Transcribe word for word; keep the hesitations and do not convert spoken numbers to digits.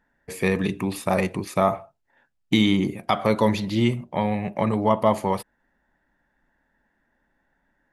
faible et tout ça et tout ça. Et après, comme je dis, on, on ne voit pas forcément